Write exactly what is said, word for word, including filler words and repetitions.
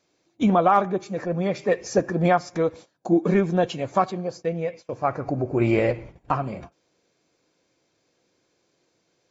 Inima largă, cine cârmuiește, să cârmuiască cu râvnă, cine face miastenie, să o facă cu bucurie. Amen.